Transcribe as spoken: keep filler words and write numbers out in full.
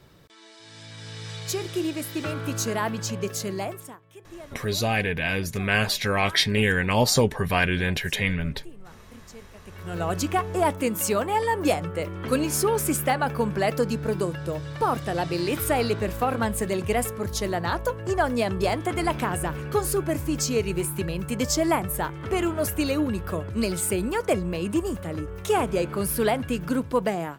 Cerchi rivestimenti ceramici d'eccellenza? Presided as the master auctioneer and also provided entertainment. Tecnologica e attenzione all'ambiente. Con il suo sistema completo di prodotto, porta la bellezza e le performance del Grès porcellanato in ogni ambiente della casa, con superfici e rivestimenti d'eccellenza, per uno stile unico, nel segno del Made in Italy. Chiedi ai consulenti Gruppo Bea.